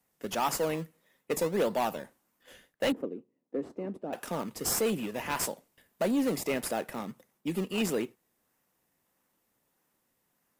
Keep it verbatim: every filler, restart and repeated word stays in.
The jostling? It's a real bother. Thankfully, there's Stamps dot com to save you the hassle. By using Stamps dot com, you can easily